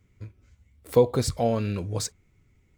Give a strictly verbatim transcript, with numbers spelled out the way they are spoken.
Focus on what's